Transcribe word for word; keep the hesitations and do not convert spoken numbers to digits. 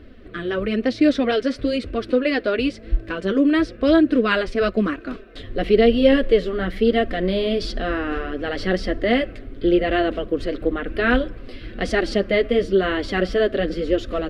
en l'orientació sobre els estudis postobligatoris que els alumnes poden trobar a la seva comarca. La Fira Guiat és una fira que neix de la xarxa T E T, liderada pel Consell Comarcal. La xarxa T E T és la xarxa de transició escola